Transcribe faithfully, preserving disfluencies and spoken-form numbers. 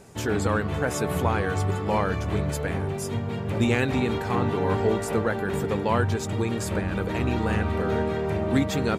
Are impressive flyers with large wingspans. The Andean condor holds the record for the largest wingspan of any land bird, reaching up